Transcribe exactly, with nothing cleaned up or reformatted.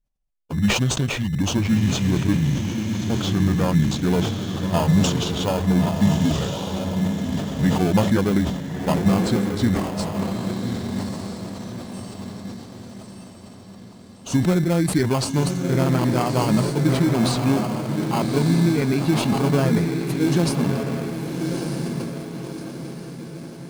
A když nestačí k dosažení cíle první, pak se nedá nic dělat a musí se sáhnout k druhé. Niccolo Machiavelli, patnáct set třináct. Superdrive je vlastnost, která nám dává nadobyčejnou sílu a proměňuje nejtěžší problémy v úžasné.